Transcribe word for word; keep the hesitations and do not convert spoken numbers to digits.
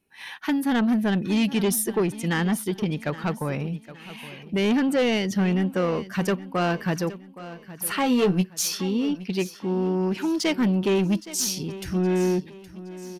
한 사람 한 사람 일기를 쓰고 있지는 않았을 테니까 과거에. 네, 현재 저희는 또 가족과 가족 사이의 위치, 그리고 형제 관계의 위치, 둘